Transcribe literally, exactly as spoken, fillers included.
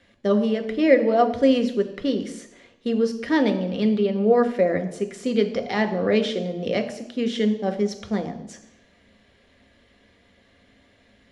Though he appeared well pleased with peace, he was cunning in Indian warfare and succeeded to admiration in the execution of his plans.